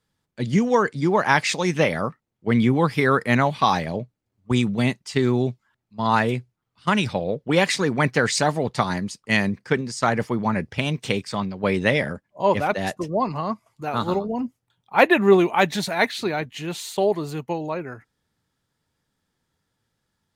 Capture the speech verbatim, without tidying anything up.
You were you were actually there when you were here in Ohio. We went to my honey hole. We actually went there several times and couldn't decide if we wanted pancakes on the way there. Oh, that's that, the one, huh? That uh-huh. little one? I did really, I just actually, I just sold a Zippo lighter.